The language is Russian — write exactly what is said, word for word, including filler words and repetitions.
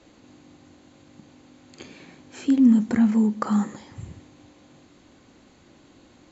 фильмы про вулканы